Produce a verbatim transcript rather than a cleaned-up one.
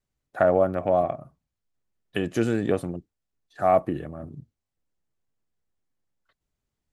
台湾的话，也就是有什么差别吗？